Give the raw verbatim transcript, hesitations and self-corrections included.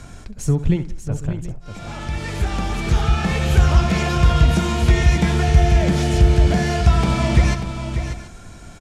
So klingt das so Ganze. Klingt das.